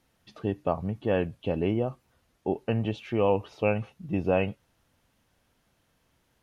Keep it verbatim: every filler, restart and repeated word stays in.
Illustré par Michael Calleya au Industrial Strength Design.